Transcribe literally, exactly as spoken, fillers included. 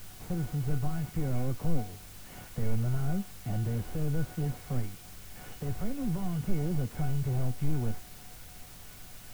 Citizens Advice Bureau a call. They're in the know, and their service is free. Their friendly volunteers are trained to help you with